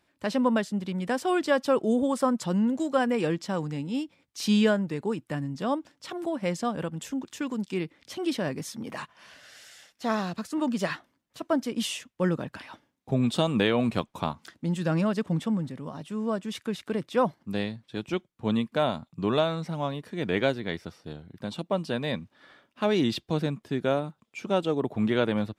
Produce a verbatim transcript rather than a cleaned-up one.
다시 한번 말씀드립니다. 서울 지하철 오 호선 전 구간의 열차 운행이 지연되고 있다는 점 참고해서 여러분 출근길 챙기셔야겠습니다. 자, 박순봉 기자, 첫 번째 이슈 뭘로 갈까요? 공천 내용 격화. 민주당이 어제 공천 문제로 아주 아주 시끌시끌했죠? 네, 제가 쭉 보니까 논란 상황이 크게 네 가지가 있었어요. 일단 첫 번째는 하위 이십 퍼센트가 추가적으로 공개가 되면서